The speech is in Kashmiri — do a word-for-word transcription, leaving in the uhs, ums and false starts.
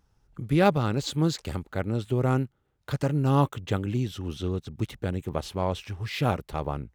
بیابانس منٛز کیمپ کرنس دوران خطرناک جنگلی زُو ذٲژ بُتھِ پینٕکۍ وسواس چُھ ہُشار تھاوان ۔